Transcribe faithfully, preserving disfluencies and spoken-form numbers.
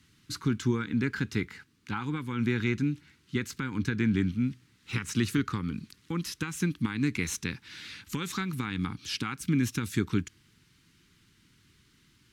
Kultur in der Kritik. Darüber wollen wir reden, jetzt bei Unter den Linden. Herzlich willkommen. Und das sind meine Gäste. Wolfgang Weimer, Staatsminister für Kultur